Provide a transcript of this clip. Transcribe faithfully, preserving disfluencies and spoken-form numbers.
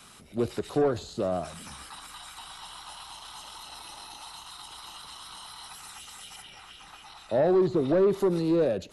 with the course uh, always away from the edge.